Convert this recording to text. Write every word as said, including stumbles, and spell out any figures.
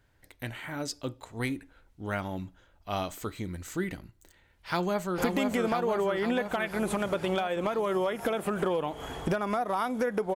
and has a great realm uh, for human freedom. However, however, இது மாதிரி ஒரு inlet கனெக்டர்னு சொன்ன பாத்தீங்களா, இது மாதிரி ஒரு ஒயிட் கலர் ஃபில்டர் வரும். இத நம்ம ராங் த்ரெட்